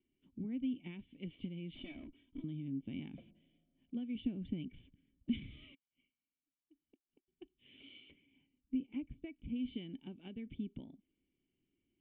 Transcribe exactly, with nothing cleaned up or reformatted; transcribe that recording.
Where the F is today's show? Only he didn't say F. Love your show, thanks. The expectation of other people